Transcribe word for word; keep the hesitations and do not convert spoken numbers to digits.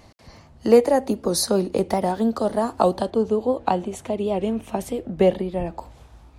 Letra tipo soil eta eraginkorra hautatu dugu aldizkariaren fase berrirako.